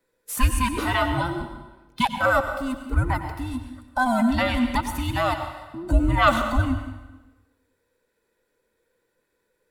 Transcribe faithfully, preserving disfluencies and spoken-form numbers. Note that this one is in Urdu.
سے سے بھرا ہوا ہوں کہ آپ کی پروڈکٹ کی آن لائن تفصیلات گمراہ کن